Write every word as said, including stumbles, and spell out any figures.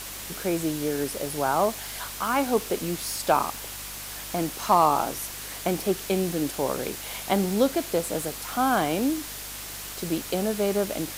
crazy years as well. I hope that you stop and pause and take inventory and look at this as a time to be innovative and